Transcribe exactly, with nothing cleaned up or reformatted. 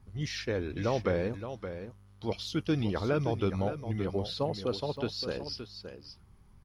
Michel Lambert pour soutenir l'amendement numéro cent soixante-seize.